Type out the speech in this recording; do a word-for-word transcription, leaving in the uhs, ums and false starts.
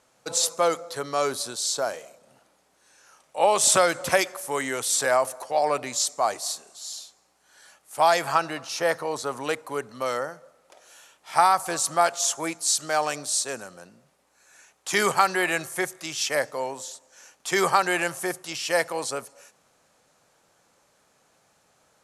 God spoke to Moses, saying, also take for yourself quality spices, five hundred shekels of liquid myrrh, half as much sweet-smelling cinnamon, two hundred fifty shekels, two hundred fifty shekels of